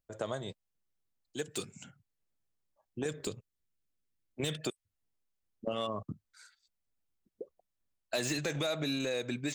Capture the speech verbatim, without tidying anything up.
ثمانية. ليبتون. ليبتون. نبتون. اه. ازيدك بقى بال... بالبلاي